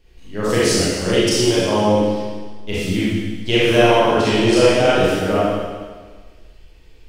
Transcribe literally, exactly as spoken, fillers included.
you're facing a great team at home. If you give them opportunities like that, if you're not